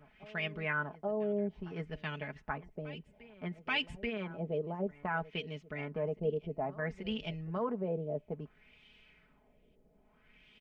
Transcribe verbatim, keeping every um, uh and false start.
friend Brianna Owens. She is the founder of Spike Spin. And Spike Spin is a lifestyle fitness brand dedicated to diversity and motivating us to be